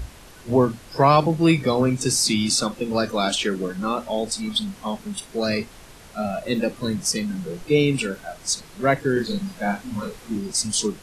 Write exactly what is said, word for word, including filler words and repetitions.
we're probably going to see something like last year where not all teams in conference play uh, end up playing the same number of games or have the same records, and that might create some sort of